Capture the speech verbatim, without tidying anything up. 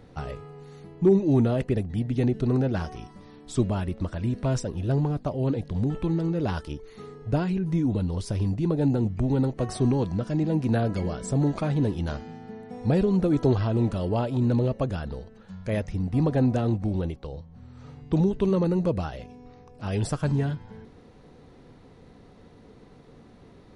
ay. Noong una ay pinagbibigyan ito ng lalaki, subalit makalipas ang ilang mga taon ay tumutol ng lalaki dahil di umano sa hindi magandang bunga ng pagsunod na kanilang ginagawa sa mungkahin ng ina. Mayroon daw itong halong gawain ng mga pagano, kaya't hindi maganda ang bunga nito. Tumutol naman ang babae. Ayon sa kanya,